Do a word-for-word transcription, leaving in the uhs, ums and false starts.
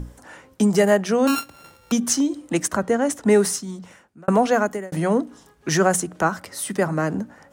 Indiana Jones, E T, l'extraterrestre, mais aussi Maman, j'ai raté l'avion, Jurassic Park, Superman,